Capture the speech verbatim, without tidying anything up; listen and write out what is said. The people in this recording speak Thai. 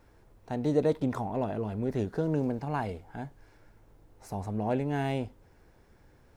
แทนที่จะได้กินของอร่อยอร่อยมือถือเครื่องนึงมันเท่าไหร่ฮะสองสามร้อยหรือไง